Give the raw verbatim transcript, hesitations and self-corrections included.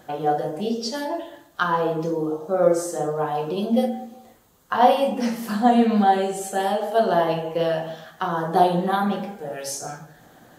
a yoga teacher, I do horse riding. I define myself like a, a dynamic person.